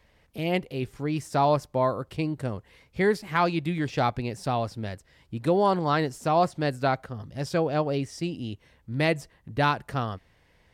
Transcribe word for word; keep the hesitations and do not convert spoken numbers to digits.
and a free Solace bar or King Cone. Here's how you do your shopping at Solace Meds. You go online at solace meds dot com, S O L A C E, meds dot com.